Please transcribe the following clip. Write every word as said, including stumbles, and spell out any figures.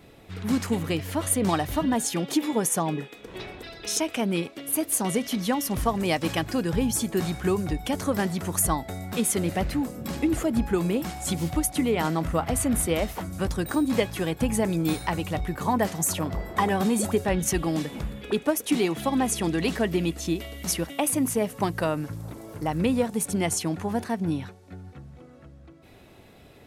vous trouverez forcément la formation qui vous ressemble. Chaque année, sept cents étudiants sont formés avec un taux de réussite au diplôme de quatre-vingt-dix pour cent. Et ce n'est pas tout. Une fois diplômé, si vous postulez à un emploi S N C F, votre candidature est examinée avec la plus grande attention. Alors n'hésitez pas une seconde et postulez aux formations de l'École des métiers sur S N C F point com. La meilleure destination pour votre avenir.